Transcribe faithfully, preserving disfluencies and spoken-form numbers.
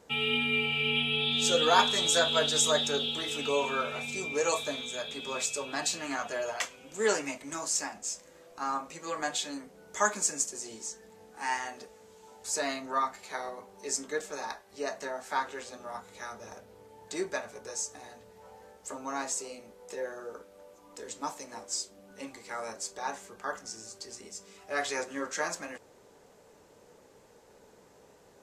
So to wrap things up, I'd just like to briefly go over a few little things that people are still mentioning out there that really make no sense. Um, people are mentioning Parkinson's disease and saying raw cacao isn't good for that, yet there are factors in raw cacao that do benefit this, and from what I've seen, there there's nothing that's in cacao that's bad for Parkinson's disease. It actually has neurotransmitters